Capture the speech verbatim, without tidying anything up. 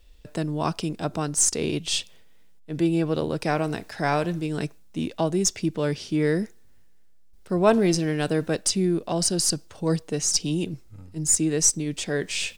Then walking up on stage and being able to look out on that crowd and being like, the all these people are here for one reason or another, but to also support this team mm. and see this new church